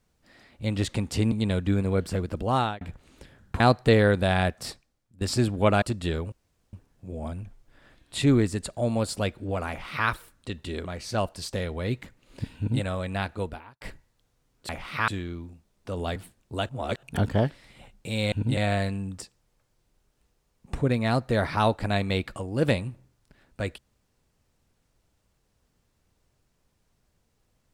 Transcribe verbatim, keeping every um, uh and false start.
and just continue, you know, doing the website with the blog, out there that this is what I have to do, one. Two is it's almost like what I have to do myself to stay awake, mm-hmm. you know, and not go back. I have to the life like what? Okay. And mm-hmm. and putting out there, how can I make a living by